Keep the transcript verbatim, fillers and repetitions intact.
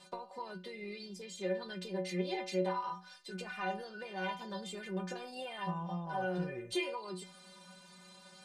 包括对于一些学生的这个职业指导，就这孩子未来他能学什么专业，哦，呃，对。这个我觉